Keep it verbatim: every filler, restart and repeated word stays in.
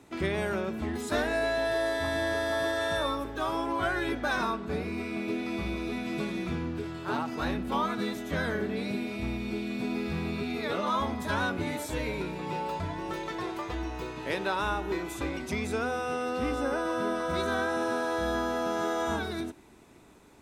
care of yourself, don't worry about me. I planned for this journey a long time, you see, and I will see Jesus, Jesus, Jesus.